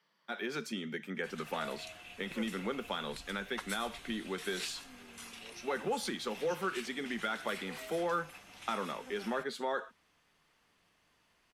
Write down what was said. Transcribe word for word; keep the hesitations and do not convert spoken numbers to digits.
that is a team that can get to the finals and can even win the finals. And I think now, Pete, with this, like, we'll see. So Horford, is he going to be back by game four? I don't know. Is Marcus Smart